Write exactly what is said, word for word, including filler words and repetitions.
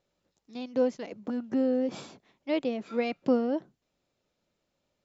then those like burgers you know they have wrapper